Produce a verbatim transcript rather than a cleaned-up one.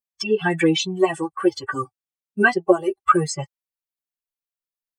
Dehydration level critical. Metabolic process.